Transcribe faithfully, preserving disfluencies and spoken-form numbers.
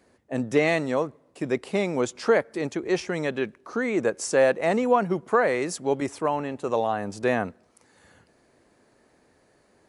And Daniel, the king, was tricked into issuing a decree that said, anyone who prays will be thrown into the lion's den.